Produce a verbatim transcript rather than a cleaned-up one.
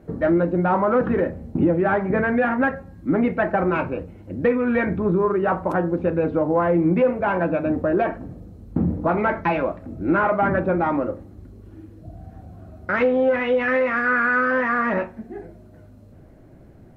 dem na ci ndaamaloo ci de yëf yaa ngi gën a neex nag mu ngi takkar naase déglu leen toujours yàpp xaj bu seddee soof waaye ndéem gaa nga ca dañ koy lekk kon nag aywa naar baa nga ca ndaamaloo ay ay ay